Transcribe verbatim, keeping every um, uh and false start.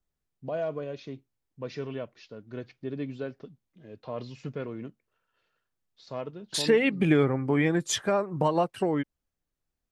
Baya baya şey başarılı yapmışlar. Grafikleri de güzel, ta- e, tarzı süper oyunun. Sardı. Son Şey biliyorum, bu yeni çıkan Balatro oyunu.